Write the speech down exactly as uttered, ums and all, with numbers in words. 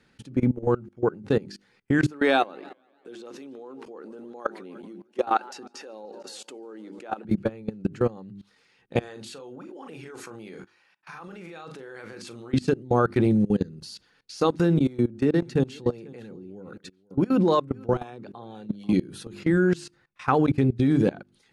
to be more important things. Here's the reality. There's nothing more important than marketing. You've got to tell the story. You've got to be banging the drum. And so we want to hear from you. How many of you out there have had some recent marketing wins? Something you did intentionally and it worked. We would love to brag on you. So here's how we can do that.